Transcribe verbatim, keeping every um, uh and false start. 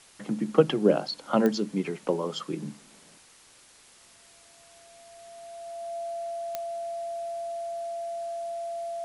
can be put to rest hundreds of meters below Sweden.